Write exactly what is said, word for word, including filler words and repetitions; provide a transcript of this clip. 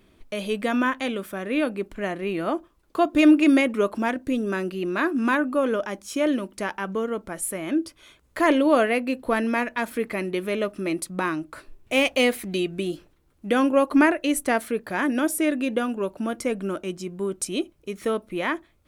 e higa ma eluf ariyo gi prariyo kopim gi medruok mar piny mangima mar golo achiel nukta aboro pasent kaluwore gi kwan mar African Development Bank (A F D B). Dongruok mar East Africa nosir gi dongruok motegno e Djibouti, Ethiopia,